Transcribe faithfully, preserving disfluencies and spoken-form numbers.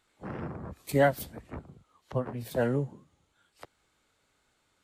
Gracias por mi salud.